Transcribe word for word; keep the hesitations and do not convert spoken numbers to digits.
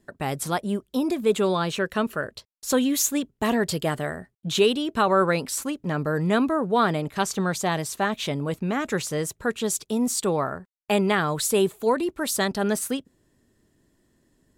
beds let you individualize your comfort, so you sleep better together. J D Power ranks Sleep Number number one in customer satisfaction with mattresses purchased in-store. And now save forty percent on the Sleep